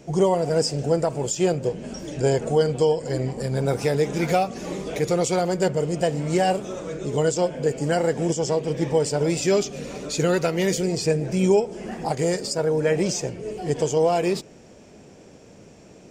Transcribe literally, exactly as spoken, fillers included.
Yo creo que van a tener cincuenta por ciento de descuento en, en energía eléctrica, que esto no solamente permite aliviar y con eso destinar recursos a otro tipo de servicios, sino que también es un incentivo a que se regularicen estos hogares.